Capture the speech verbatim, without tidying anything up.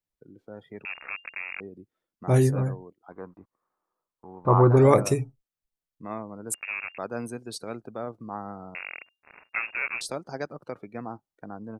اللي فيها خير هي دي، ايوه معسلة ايوه. والحاجات دي. طب وبعدها ودلوقتي؟ ما ما انا لسه بعدها نزلت اشتغلت بقى مع اشتغلت حاجات اكتر في الجامعة. كان عندنا